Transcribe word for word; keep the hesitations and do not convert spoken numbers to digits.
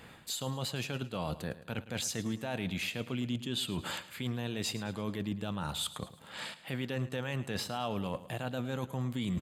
sommo sacerdote per perseguitare i discepoli di Gesù fin nelle sinagoghe di Damasco. Evidentemente Saulo era davvero convinto